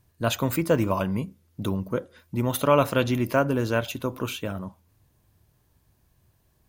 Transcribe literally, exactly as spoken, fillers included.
La sconfitta di Valmy, dunque, dimostrò la fragilità dell'esercito prussiano.